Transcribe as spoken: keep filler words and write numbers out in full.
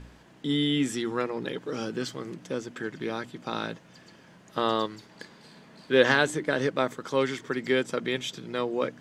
easy rental neighborhood. This one does appear to be occupied. Um, that has it got hit by foreclosures pretty good, so I'd be interested to know what